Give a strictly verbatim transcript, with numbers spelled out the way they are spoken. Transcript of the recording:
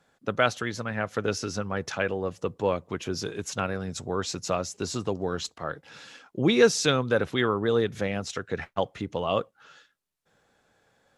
The best reason I have for this is in my title of the book, which is It's Not Aliens, Worse, It's Us. This is the worst part. We assume that if we were really advanced or could help people out,